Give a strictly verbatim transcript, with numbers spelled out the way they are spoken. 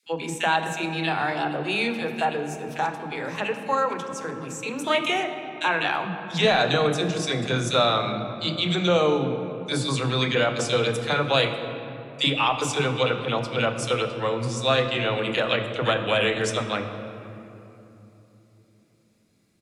will be sad to see Nina Arianda leave if that is, in fact, what we are headed for, which it certainly seems like it. I don't know. Yeah, no, it's interesting because um, e- even though this was a really good episode, it's kind of like the opposite of what a penultimate episode of Thrones is like, you know, when you get like the Red Wedding or something like